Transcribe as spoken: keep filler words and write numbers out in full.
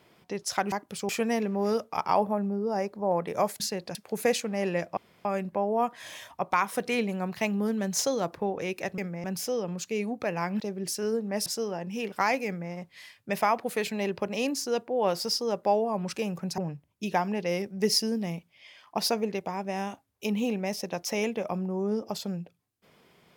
det traditionelle måde at afholde møder, ikke, hvor det ofte sætter professionelle og, og en borger, og bare fordeling omkring måden, man sidder på, ikke, at man sidder måske i ubalance, det vil sidde en masse, sidder en hel række med, med fagprofessionelle på den ene side af bordet, så sidder borgere og måske en kontakt i gamle dage ved siden af, og så vil det bare være en hel masse, der talte om noget, og sådan